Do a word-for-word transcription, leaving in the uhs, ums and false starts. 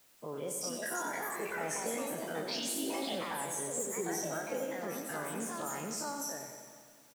Otis T. Carr, president of O T C Enterprises, whose marketing comes Flying Saucer.